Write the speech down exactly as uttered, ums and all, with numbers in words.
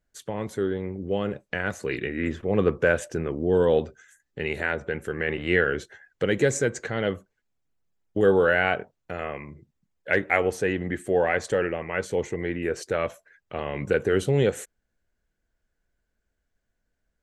sponsoring one athlete. He's one of the best in the world, and he has been for many years. But I guess that's kind of where we're at. Um, I, I will say, even before I started on my social media stuff, um, that there's only a